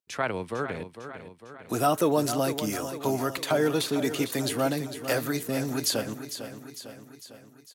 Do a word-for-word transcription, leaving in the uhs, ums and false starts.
try to avert it. Without the ones like you, who work tirelessly to keep things running, everything would suddenly...